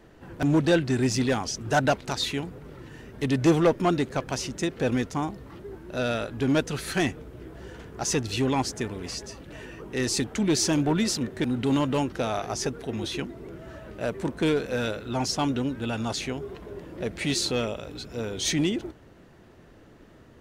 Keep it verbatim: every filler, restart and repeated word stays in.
Un modèle de résilience, d'adaptation et de développement des capacités permettant euh, de mettre fin à cette violence terroriste. Et c'est tout le symbolisme que nous donnons donc à, à cette promotion euh, pour que euh, l'ensemble de la nation euh, puisse euh, euh, s'unir.